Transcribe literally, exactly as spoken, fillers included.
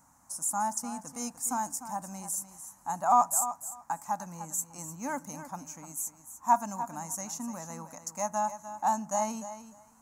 society, the big science academies and arts academies in European countries have an organisation where they all get together and they